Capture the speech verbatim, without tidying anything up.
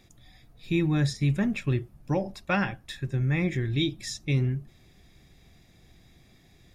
He was eventually brought back to the major leagues in